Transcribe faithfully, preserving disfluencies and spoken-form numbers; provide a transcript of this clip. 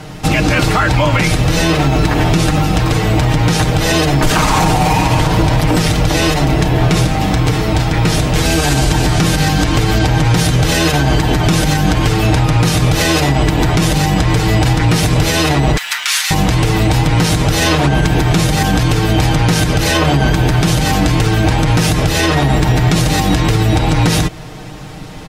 Get this cart moving!